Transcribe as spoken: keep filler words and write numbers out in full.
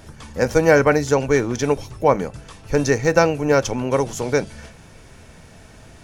앤서니 알바니지 정부의 의지는 확고하며 현재 해당 분야 전문가로 구성된